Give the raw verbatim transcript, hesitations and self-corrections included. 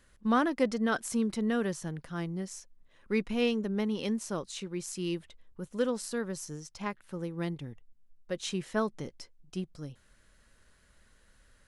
Monica did not seem to notice unkindness, repaying the many insults she received with little services tactfully rendered, but she felt it deeply.